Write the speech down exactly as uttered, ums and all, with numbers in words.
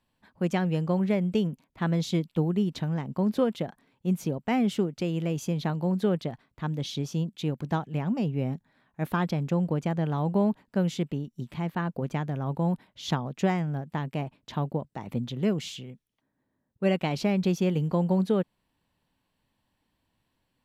会将员工认定他们是独立承揽工作者，因此有半数这一类线上工作者，他们的时薪只有不到两美元。而发展中国家的劳工更是比已开发国家的劳工少赚了大概超过 百分之六十。 为了改善这些零工工作